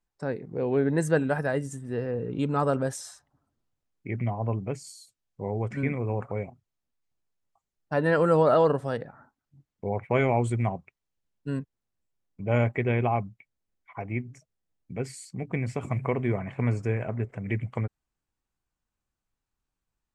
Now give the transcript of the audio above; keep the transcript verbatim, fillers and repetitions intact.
طيب وبالنسبه للواحد عايز آه، يبني عضل بس. يبني عضل بس، وهو تخين امم ولا هو رفيع؟ خلينا نقول هو الاول رفيع. هو رفيع وعاوز يبني عضل. امم ده كده يلعب حديد، بس ممكن نسخن كارديو يعني خمس دقايق قبل التمرين، خمس